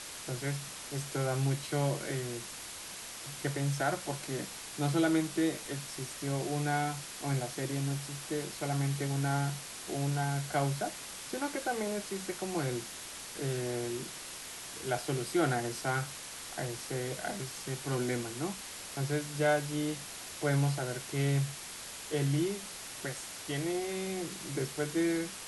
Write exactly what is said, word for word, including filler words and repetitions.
Entonces, esto da mucho eh, que pensar porque no solamente existió una, o en la serie no existe solamente una, una causa, sino que también existe como el, el la solución a, esa, a, ese, a ese problema, ¿no? Entonces ya allí podemos saber que Ellie pues tiene, después de